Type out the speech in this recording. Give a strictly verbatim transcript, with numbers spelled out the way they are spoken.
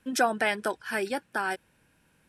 冠狀病毒係一大